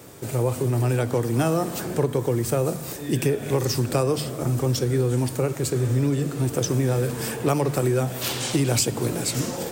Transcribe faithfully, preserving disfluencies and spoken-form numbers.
Se trabaja de una manera coordinada, protocolizada y que los resultados han conseguido demostrar que se disminuye con estas unidades la mortalidad y las secuelas.